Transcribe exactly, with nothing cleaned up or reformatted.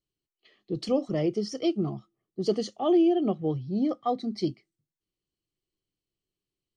De trochreed is der ek noch, dus dat is allegearre noch wol hiel autentyk.